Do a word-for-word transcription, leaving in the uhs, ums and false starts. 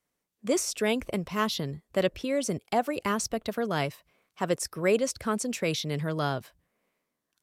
This strength and passion that appears in every aspect of her life have its greatest concentration in her love.